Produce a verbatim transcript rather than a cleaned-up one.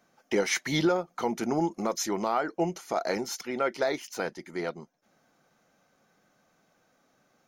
Der Spieler konnte nun National- und Vereinstrainer gleichzeitig werden.